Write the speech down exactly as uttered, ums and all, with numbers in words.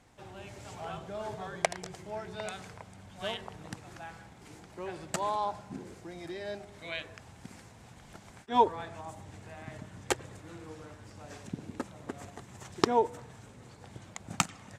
On go, moving towards us. Plant, and then come back. Throws the ball, bring it in. Go ahead. Go. Drive off the bag. Really overemphasize. Go.